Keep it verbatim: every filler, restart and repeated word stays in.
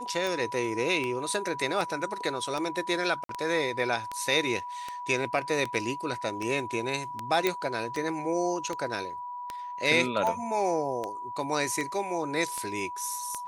Chévere, te diré, y uno se entretiene bastante porque no solamente tiene la parte de, de las series, tiene parte de películas también, tienes varios canales, tienes muchos canales. Es Claro. como, como decir como Netflix.